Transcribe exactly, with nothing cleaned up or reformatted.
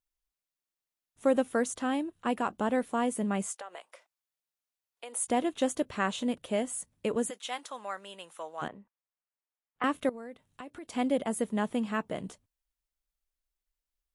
For the first time, I got butterflies in my stomach. Instead of just a passionate kiss, it was a gentle, more meaningful one. Afterward, I pretended as if nothing happened.